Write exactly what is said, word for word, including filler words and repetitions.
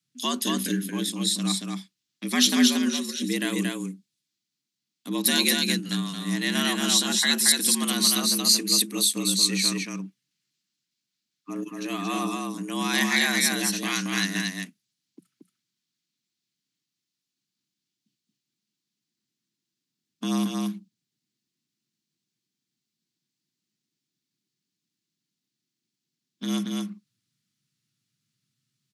قاتل في الموسم الصراحة، ما ينفعش تعمل ريفرش كبيرة أوي، بطيئة جدا جدا. يعني أنا لو هشتغل حاجات سكتهم أنا هستخدم سي سي بلس ولا سي شارب. اه اه إن هو أي حاجة سريعة معايا يعني. اه اه اه اه